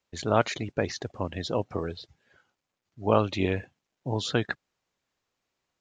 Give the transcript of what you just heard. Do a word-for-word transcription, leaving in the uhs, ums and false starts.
is largely based upon his operas; Waldeyer also composed music for them.